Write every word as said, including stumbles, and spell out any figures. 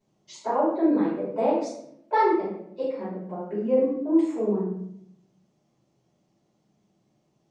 Stoute mei de tekst: Danke, ik ha de papieren ûntfongen.